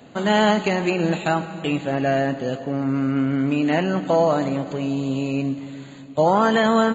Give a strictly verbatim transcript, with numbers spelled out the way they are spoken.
وَأَرْسَلْنَاكَ بِالْحَقِّ فَلَا تَكُن مِّنَ الْقَانِطِينَ قَالَ